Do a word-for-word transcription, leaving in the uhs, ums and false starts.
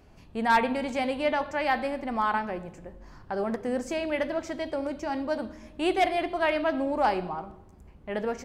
ഈ നാടിൻ്റെ ഒരു ജനകീയ ഡോക്ടറായി അദ്ദേഹത്തിന് മാറാൻ കഴിഞ്ഞിട്ടുണ്ട്. അതുകൊണ്ട് തീർച്ചയായും ഇടതുപക്ഷത്തെ തൊണ്ണൂറ്റി ഒൻപതും ഈ തെരഞ്ഞെടുപ്പ് കഴിയുമ്പോൾ നൂറായി മാറും. ഇടതുപക്ഷ